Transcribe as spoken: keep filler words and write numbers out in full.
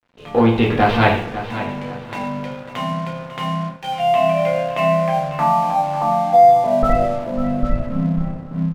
おいてください。